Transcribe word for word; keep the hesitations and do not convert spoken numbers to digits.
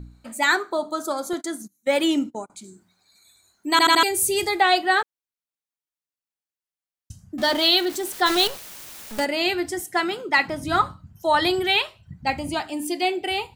exam purpose also it is very important. Now you can see the diagram. The ray which is coming, the ray which is coming, that is your falling ray, that is your incident ray.